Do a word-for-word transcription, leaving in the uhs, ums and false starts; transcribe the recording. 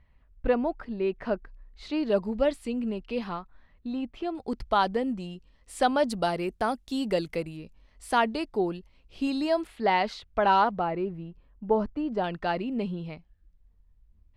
ਪ੍ਰਮੁੱਖ ਲੇਖਕ ਸ਼੍ਰੀ ਰਘੁਬਰ ਸਿੰਘ ਨੇ ਕਿਹਾ, ਲੀਥੀਅਮ ਉਤਪਾਦਨ ਦੀ ਸਮਝ ਬਾਰੇ ਤਾਂ ਕੀ ਗੱਲ ਕਰੀਏ, ਸਾਡੇ ਕੋਲ ਹੀਲੀਅਮ ਫਲੈਸ਼ ਪੜਾਅ ਬਾਰੇ ਵੀ ਬਹੁਤੀ ਜਾਣਕਾਰੀ ਨਹੀਂ ਹੈ।